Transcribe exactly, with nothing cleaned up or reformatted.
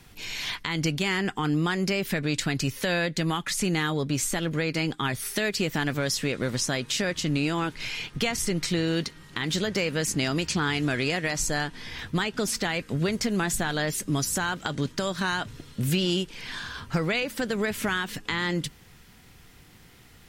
And again, on Monday, February twenty-third, Democracy Now! Will be celebrating our thirtieth anniversary at Riverside Church in New York. Guests include Angela Davis, Naomi Klein, Maria Ressa, Michael Stipe, Wynton Marsalis, Mossab Abutoha, V, Hooray for the Riffraff, and